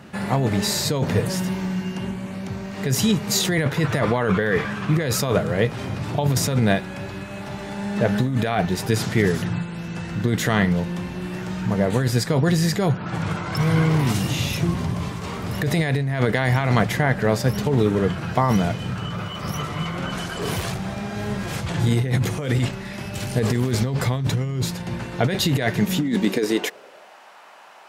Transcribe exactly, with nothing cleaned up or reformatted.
I will be so pissed. Because he straight up hit that water barrier. You guys saw that, right? All of a sudden that that blue dot just disappeared. Blue triangle. Oh my god, where does this go? Where does this go? Holy shoot. Good thing I didn't have a guy hot on my track, or else I totally would have bombed that. Yeah, buddy. That dude was no contest. I bet you got confused because he